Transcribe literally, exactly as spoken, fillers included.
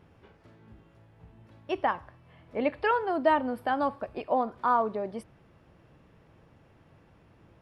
Итак, электронная ударная установка Ion Audio